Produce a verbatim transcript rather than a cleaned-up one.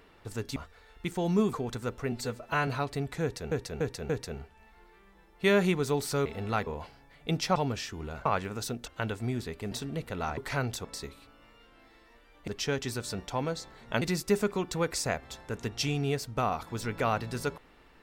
of the Duke before moving to the court of the Prince of Anhalt-in-Curten. Here he was also in Leipzig, in Thomasschule, charge of the Saint and of music in Saint Nikolai Kantorpzig. The churches of Saint Thomas, and it is difficult to accept that the genius Bach was regarded as a